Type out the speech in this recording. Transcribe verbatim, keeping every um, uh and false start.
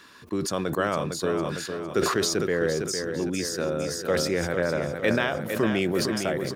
boots on the ground. So the Chris Taveras, Luisa, Garcia Herrera, and that for me was exciting.